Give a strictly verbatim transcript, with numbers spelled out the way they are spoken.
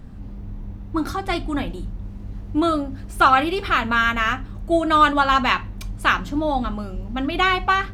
มึงเข้าใจกูหน่อยดิมึงสองอาทิตย์ที่ผ่านมานะกูนอนวันละแบบสามชั่วโมงอะมึงมันไม่ได้ปะ